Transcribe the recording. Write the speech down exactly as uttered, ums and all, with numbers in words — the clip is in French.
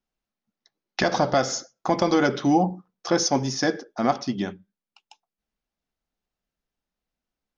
quatre impasse Quentin de la Tour, treize, cent dix-sept à Martigues